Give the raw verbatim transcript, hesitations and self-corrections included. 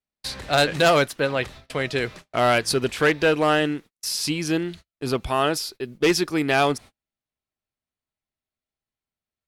Uh, no, it's been like twenty-two. All right, so the trade deadline season is upon us. It basically now